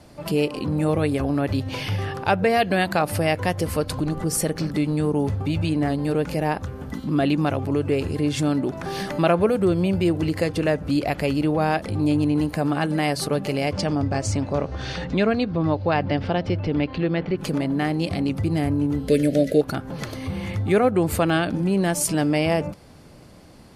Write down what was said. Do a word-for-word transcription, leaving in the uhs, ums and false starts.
ke Nioro yawno di abaya don ka foya kate fotuguni ko cercle de Nioro bibi na Nioro kera Mali marabolo de region do marabolo do min be wuli ka jola bi aka yiriwa nyenyini kama alna ya soro gele ya chama basin koro Nioro ni Bamako adan farate teme kilometre keme nani ani binani bonyogon ko kan yoro don fana mina slamaya